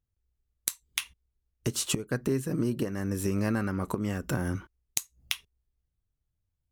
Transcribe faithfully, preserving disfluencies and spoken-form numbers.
Ekicweka teezami igana nizingana na makumi ataano.